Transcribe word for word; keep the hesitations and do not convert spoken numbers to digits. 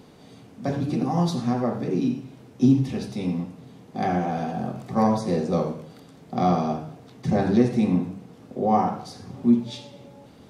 But we can also have a very interesting uh, process of uh, translating words which